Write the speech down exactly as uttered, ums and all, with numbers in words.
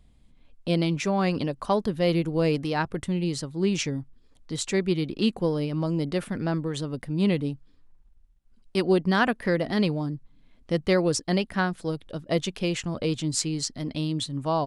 in enjoying in a cultivated way the opportunities of leisure distributed equally among the different members of a community, it would not occur to anyone that there was any conflict of educational agencies and aims involved.